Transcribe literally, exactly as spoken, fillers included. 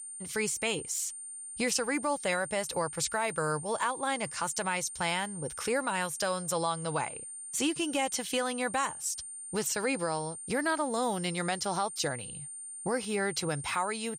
and free space. Your Cerebral therapist or prescriber will outline a customized plan with clear milestones along the way, so you can get to feeling your best. With Cerebral, you're not alone in your mental health journey. We're here to empower you